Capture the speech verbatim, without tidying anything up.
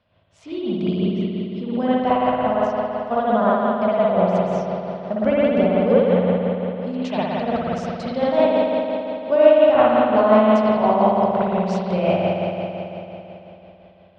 Seeing these, he went back at once for the money and the horses, and bringing them with him, he tracked the prince to the lake, where he found him lying to all appearance dead.